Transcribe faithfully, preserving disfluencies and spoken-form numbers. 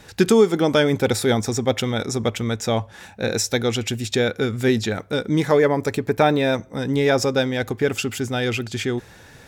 Tytuły wyglądają interesująco, zobaczymy, zobaczymy co z tego rzeczywiście wyjdzie. Michał, ja mam takie pytanie, nie ja zadałem je jako pierwszy, przyznaję, że gdzieś się